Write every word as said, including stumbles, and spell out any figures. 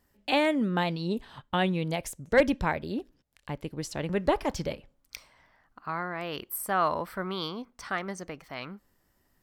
and money on your next birthday party? I think we're starting with Becca today. All right. So for me, time is a big thing.